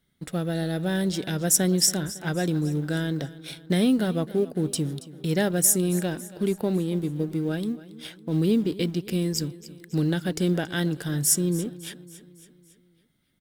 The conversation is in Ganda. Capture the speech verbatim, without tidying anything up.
Abantu abalala bangi abasanyusa abali mu Uganda naye ng'abakuukuutivu era abasinga kuliko omuyimbi Bobi Wine, omuyimbi Eddie Kenzo, munnakatemba Anne Kansiime